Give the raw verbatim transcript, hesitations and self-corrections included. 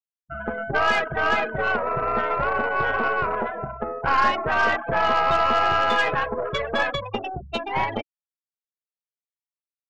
Joy, joy, joy. I joy, joy.